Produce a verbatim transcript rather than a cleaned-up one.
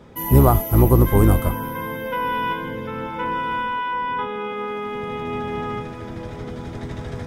നീ വാ, നമുക്കൊന്ന് പോയി നോക്കാം.